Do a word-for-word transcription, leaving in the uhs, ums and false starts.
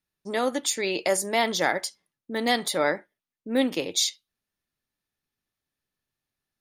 know the tree as Manjart, Munentor, Mungaich.